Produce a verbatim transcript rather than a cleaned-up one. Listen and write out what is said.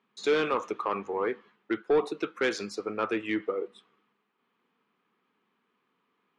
Stern of the convoy reported the presence of another U-boat.